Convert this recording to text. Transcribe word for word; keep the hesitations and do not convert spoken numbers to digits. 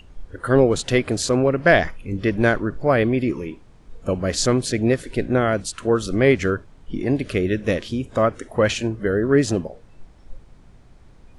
The colonel was taken somewhat aback, and did not reply immediately, though by some significant nods towards the major he indicated that he thought the question very reasonable.